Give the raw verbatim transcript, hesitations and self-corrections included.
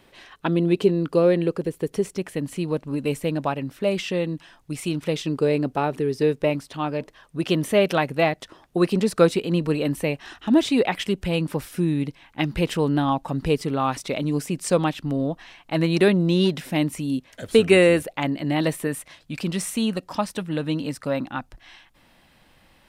I mean, we can go and look at the statistics and see what they're saying about inflation. We see inflation going above the Reserve Bank's target. We can say it like that, or we can just go to anybody and say, how much are you actually paying for food and petrol now compared to last year? And you will see it's so much more. And then you don't need fancy Absolutely. figures and analysis. You can just see the cost of living is going up.